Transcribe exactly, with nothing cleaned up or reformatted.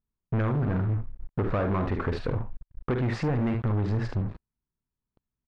"No, madame," replied Monte Cristo; "but you see I make no resistance."